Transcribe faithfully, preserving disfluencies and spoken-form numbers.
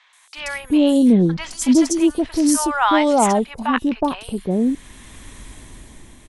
Dearie me, Dearie me. Doesn't it take you so right to have you back again?